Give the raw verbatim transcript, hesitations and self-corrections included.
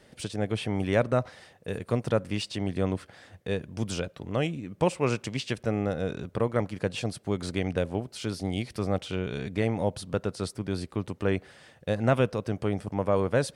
przecinek osiem miliarda kontra dwieście milionów budżetu. No i poszło rzeczywiście w ten program kilkadziesiąt spółek z game devu, trzy z nich, to znaczy Game Ops, B T C Studios i Cool to Play, nawet o tym poinformowały w E S